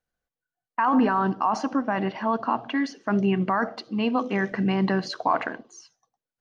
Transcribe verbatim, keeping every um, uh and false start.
Albion also provided helicopters from the embarked Naval Air Commando squadrons.